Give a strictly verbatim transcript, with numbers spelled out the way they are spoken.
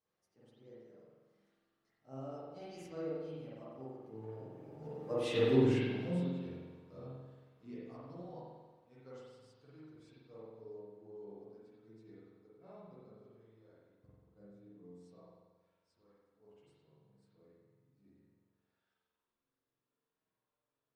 с тем, что я делаю. Uh, у меня есть свое мнение по поводу вообще будущего музыки, да? И оно, мне кажется, скрыто всегда было в вот этих идеях бэкграунда, которые я и пропагандирую сам своим творчеством и своими идеями.